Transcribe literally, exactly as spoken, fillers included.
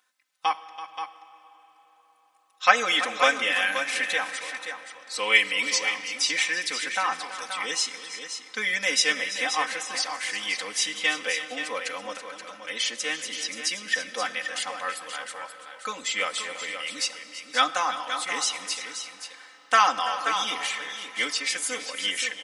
二，还有一种观点是这样说的：所谓冥想，其实就是大脑的觉醒。对于那些每天二十四小时、一周七天被工作折磨的根本没时间进行精神锻炼的上班族来说，更需要学会冥想，让大脑觉醒起来。大脑和意识，尤其是自我意识，